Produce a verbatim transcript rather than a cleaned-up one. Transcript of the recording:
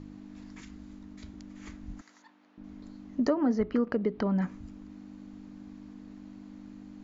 дом из опилкобетона.